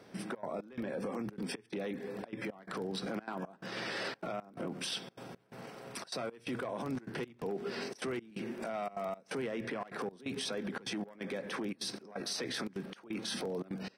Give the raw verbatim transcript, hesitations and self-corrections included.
we've got a limit of one hundred fifty A P I calls an hour. Um, oops. So if you've got one hundred people, three uh, three A P I calls each, say, because you want to get tweets, like six hundred tweets for them,